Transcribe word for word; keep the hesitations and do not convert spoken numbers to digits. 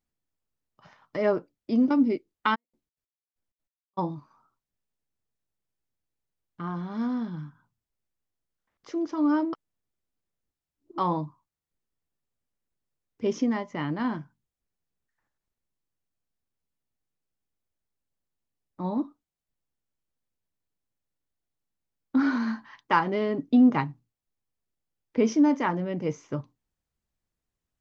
아, 야, 인간 비, 아, 어, 아, 충성함? 어, 배신하지 않아? 어? 나는 인간. 배신하지 않으면 됐어.